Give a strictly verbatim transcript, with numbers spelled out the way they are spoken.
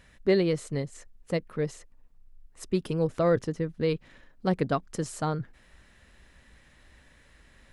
"Biliousness," said Chris, speaking authoritatively, like a doctor's son.